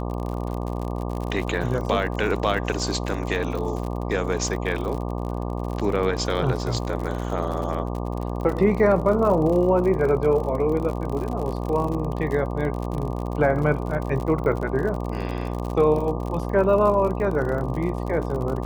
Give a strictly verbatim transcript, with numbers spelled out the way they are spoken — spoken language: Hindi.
ठीक है, जैसे बार्टर बार्टर सिस्टम कह लो या वैसे कह लो, पूरा वैसा वाला अच्छा सिस्टम है। हाँ हाँ तो ठीक है, अपन ना वो वाली जगह जो ऑरोविल आपने बोली ना उसको हम ठीक है अपने प्लान में इंक्लूड करते हैं, ठीक है। हम्म, तो उसके अलावा और क्या जगह है, बीच कैसे उधर